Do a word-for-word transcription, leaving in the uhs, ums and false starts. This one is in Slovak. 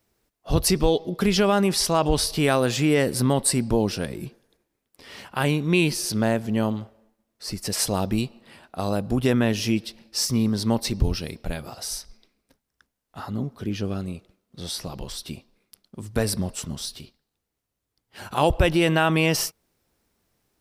Hoci bol ukrižovaný v slabosti, ale žije z moci Božej. Aj my sme v ňom síce slabí, ale budeme žiť s ním z moci Božej pre vás. Áno, ukrižovaný zo slabosti, v bezmocnosti. A opäť je na mieste